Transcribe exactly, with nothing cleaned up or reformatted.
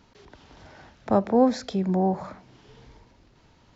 поповский бог